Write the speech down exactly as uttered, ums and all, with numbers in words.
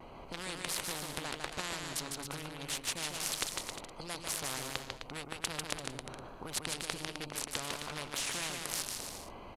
The ribs form black bands on the greenish chest. The leg side ripped open with gaping immense dark red shreds.